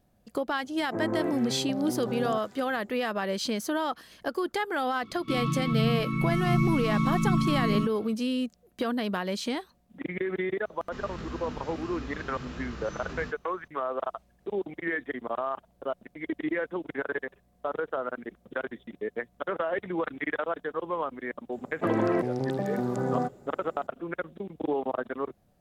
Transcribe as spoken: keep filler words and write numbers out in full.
ကိုပါကြီးကပတ်သက်မှုမရှိဘူးဆိုပြီးတော့ပြောတာတွေ့ရပါတယ်ရှင်ဆိုတော့အခုတက်မတော်ကထုတ်ပြန်ချက်နဲ့ကွဲလွဲမှုတွေကဘာကြောင့်ဖြစ်ရတယ်လို့ဝန်ကြီးပြောနိုင်ပါလဲရှင်ဒီ ကေ ဘီ ကဘာကြောင့်သူတို့မဟုတ်ဘူးလို့ညင်းတယ်တော့မသိဘူးဒါပေမဲ့ကျွန်တော်စီမှာကသူ့ကိုမိတဲ့အချိန်မှာဒီ ကေ ဘီ ကထုတ်ပြန်တဲ့စာရွက်စာတမ်းတွေကြားရရှိတယ်နောက်တော့အဲ့လူကနေတာကကျွန်တော်ဘက်မှာမိတယ်ပုံမဲဆောင်တယ်နော်နောက်တော့သူနဲ့သူ့ပေါ်မှာကျွန်တော်